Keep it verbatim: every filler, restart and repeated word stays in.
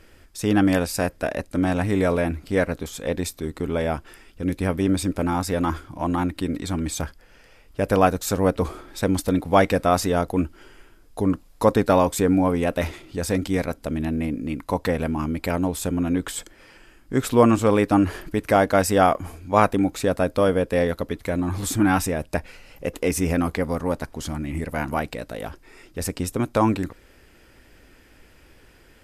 siinä mielessä, että, että meillä hiljalleen kierrätys edistyy kyllä ja, ja nyt ihan viimeisimpänä asiana on ainakin isommissa jätelaitoksissa ruvettu semmoista niin kuin vaikeaa asiaa kuin kun kotitalouksien muovijäte ja sen kierrättäminen niin, niin kokeilemaan, mikä on ollut semmoinen yksi, yksi Luonnonsuojeluliiton pitkäaikaisia vaatimuksia tai toiveita, joka pitkään on ollut semmoinen asia, että et ei siihen oikein voi ruveta, kun se on niin hirveän vaikeaa ja, ja se kiistämättä onkin.